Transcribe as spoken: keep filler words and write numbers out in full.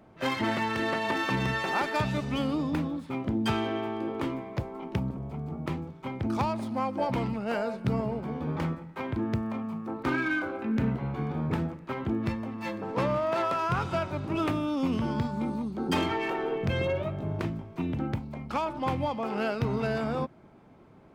I got the blues, 'cause my woman has gone. Oh, I got the blues, 'cause my woman has left.